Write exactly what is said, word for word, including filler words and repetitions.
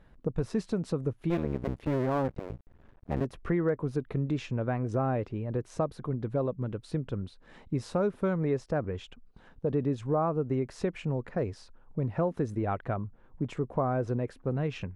the persistence of the feeling of inferiority, and its prerequisite condition of anxiety and its subsequent development of symptoms is so firmly established that it is rather the exceptional case, when health is the outcome, which requires an explanation.